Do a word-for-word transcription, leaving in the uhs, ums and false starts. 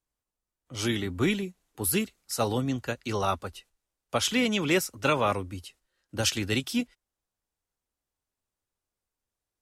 Жили-были Пузырь, Соломинка и Лапоть. Пошли они в лес дрова рубить. Дошли до реки